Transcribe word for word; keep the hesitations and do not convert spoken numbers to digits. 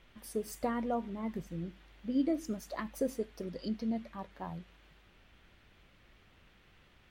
To access Starlog magazine, readers must access it through the Internet Archive.